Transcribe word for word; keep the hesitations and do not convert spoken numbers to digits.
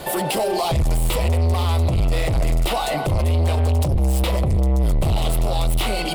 For your life, a set in mind, me, they ain't plotting, but they know what to expect. Pause, pause, candy